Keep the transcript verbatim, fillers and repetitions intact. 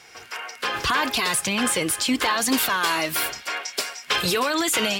Podcasting since two thousand five. You're listening